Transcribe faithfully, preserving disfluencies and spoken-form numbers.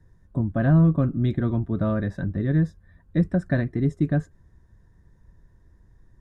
Comparado con microcomputadores anteriores, estas características